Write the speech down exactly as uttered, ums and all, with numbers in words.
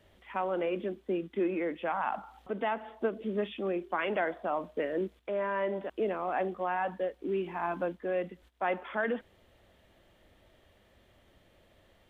tell an agency, do your job. But that's the position we find ourselves in. And, you know, I'm glad that we have a good bipartisan